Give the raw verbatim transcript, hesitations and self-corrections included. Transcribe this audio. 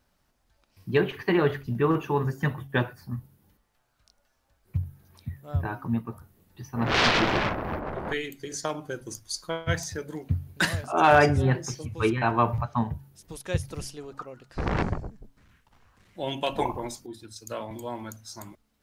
Девочка-тарелочка, тебе лучше вон за стенку спрятаться. А. Так, у меня пока персонаж. Ты, ты сам-то это спускайся, друг. А, нет, спасибо, я вам потом. Спускайся, трусливый кролик. Он потом к вам спустится, да, он вам это самое.